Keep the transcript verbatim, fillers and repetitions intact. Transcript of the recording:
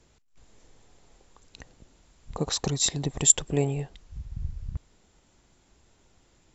как скрыть следы преступления